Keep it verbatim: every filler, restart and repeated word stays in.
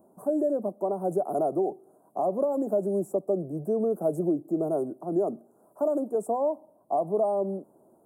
할례를 받거나 하지 않아도 아브라함이 가지고 있었던 믿음을 가지고 있기만 하면 하나님께서 아브라함